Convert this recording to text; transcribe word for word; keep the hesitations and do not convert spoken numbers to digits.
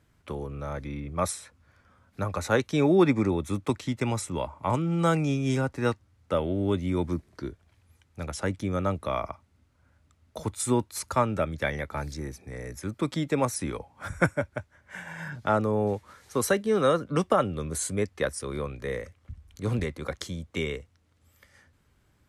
となります。なんか最近オーディブルをずっと聞いてますわ。あんなに苦手だったオーディオブック、なんか最近はなんかコツをつかんだみたいな感じですね。ずっと聞いてますよあのそう最近のルパンの娘ってやつを読んで読んでっていうか聞いて、